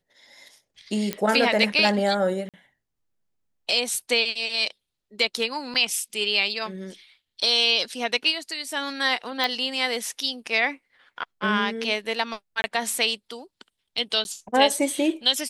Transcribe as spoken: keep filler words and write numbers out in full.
¿Y cuándo Fíjate tenés que planeado ir? este, de aquí en un mes, diría yo. Ujú, Eh, fíjate que yo estoy usando una, una línea de skincare ah, ujú. que es de la ma- marca Seitu. Ah, Entonces, sí, sí. no sé